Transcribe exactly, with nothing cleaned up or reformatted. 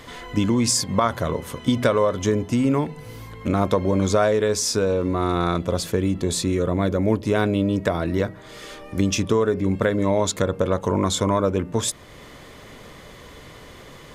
di Luis Bacalov, italo-argentino, nato a Buenos Aires ma trasferitosi oramai da molti anni in Italia, vincitore di un premio Oscar per la colonna sonora del Postino.